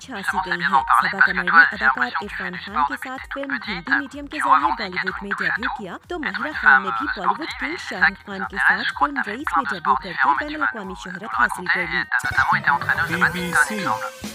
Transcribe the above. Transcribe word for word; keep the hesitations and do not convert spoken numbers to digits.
छियासी गई है। सबा कमर ने अदाकार इरफान खान के साथ फिल्म हिंदी मीडियम के जरिए बॉलीवुड में डेब्यू किया, तो माहिरा खान ने भी बॉलीवुड किंग शाहरुख खान के साथ फिल्म रईस में डेब्यू करके बैनुल अक़वामी शोहरत हासिल कर ली।